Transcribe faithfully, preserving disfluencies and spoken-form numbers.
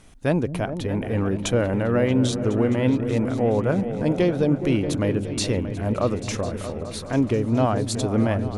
Then the captain in return arranged the women in order, and gave them beads made of tin and other trifles, and gave knives to the men.